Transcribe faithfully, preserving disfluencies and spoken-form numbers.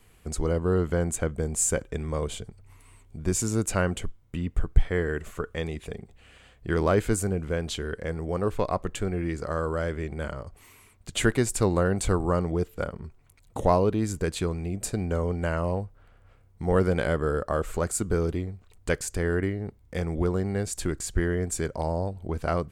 whatever events have been set in motion. This is a time to be prepared for anything. Your life is an adventure, and wonderful opportunities are arriving now. The trick is to learn to run with them. Qualities that you'll need to know now more than ever are flexibility, dexterity, and willingness to experience it all without